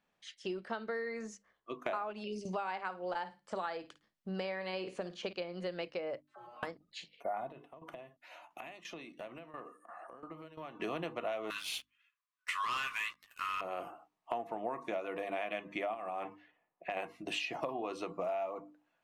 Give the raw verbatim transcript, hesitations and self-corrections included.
cucumbers. Okay. I'll use what I have left to like marinate some chickens and make it lunch. Got it. Okay. I actually, I've never heard of anyone doing it, but I was driving uh, home from work the other day and I had N P R on, and the show was about